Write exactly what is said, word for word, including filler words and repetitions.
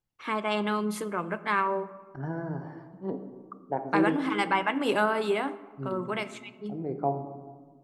Hai tay anh ôm xương rồng rất đau. À, đặc Bài bánh, hay gì? là bài bánh mì ơi gì đó. Ừ, của Ừm, Đạt Suy. bánh mì không.